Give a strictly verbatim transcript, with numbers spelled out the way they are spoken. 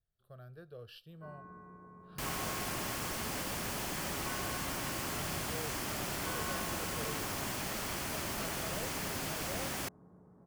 کننده داشتیم و